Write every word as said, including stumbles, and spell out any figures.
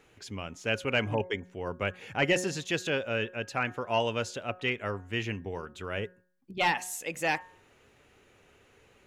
six months. That's what I'm hoping for. But I guess this is just a, a, a time for all of us to update our vision boards, right? Yes, exactly.